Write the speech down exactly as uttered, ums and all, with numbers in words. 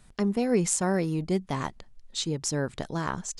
"I'm very sorry you did that," she observed at last.